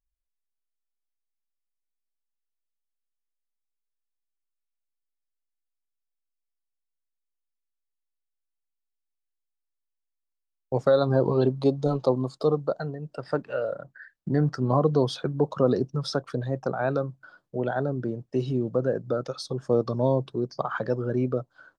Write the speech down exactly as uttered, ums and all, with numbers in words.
وفعلا هيبقى غريب جدا. طب نفترض بقى ان انت فجأة نمت النهاردة وصحيت بكرة لقيت نفسك في نهاية العالم، والعالم بينتهي وبدأت بقى تحصل فيضانات ويطلع حاجات غريبة.